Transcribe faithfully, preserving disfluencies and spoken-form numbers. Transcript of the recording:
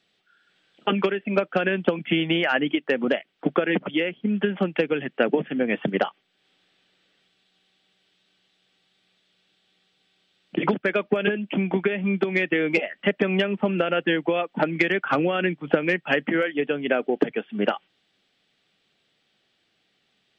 선거를 생각하는 정치인이 아니기 때문에 국가를 위해 힘든 선택을 했다고 설명했습니다. 미국 백악관은 중국의 행동에 대응해 태평양 섬 나라들과 관계를 강화하는 구상을 발표할 예정이라고 밝혔습니다.